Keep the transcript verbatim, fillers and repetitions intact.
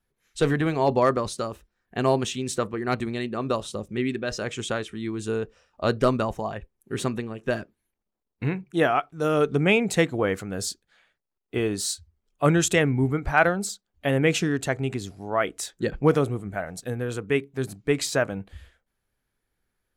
So if you're doing all barbell stuff and all machine stuff, but you're not doing any dumbbell stuff, maybe the best exercise for you is a, a dumbbell fly or something like that. Mm-hmm. Yeah, the the main takeaway from this is understand movement patterns and then make sure your technique is right yeah. with those movement patterns. And there's a big there's a big seven